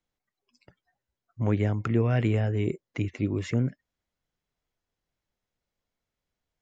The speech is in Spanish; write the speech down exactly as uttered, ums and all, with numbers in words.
Muy amplio área de distribución